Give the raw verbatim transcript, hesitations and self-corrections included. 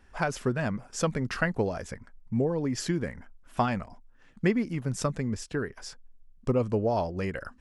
has for them something tranquilizing, morally soothing, final, maybe even something mysterious, but of the wall later.